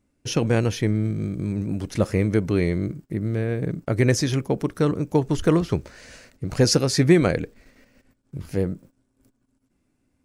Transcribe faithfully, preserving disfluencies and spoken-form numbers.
יש הרבה אנשים מוצלחים ובריאים עם הגנסיס של קורפוס קלוסום, עם חסר הסיבים האלה.